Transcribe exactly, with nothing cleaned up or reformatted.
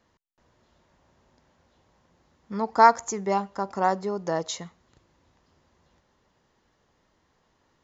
ну как тебя как радио дача